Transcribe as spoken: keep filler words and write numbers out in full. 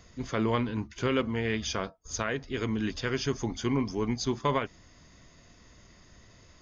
verloren in ptolemäischer Zeit ihre militärische Funktion und wurden zu Verwaltungszentren.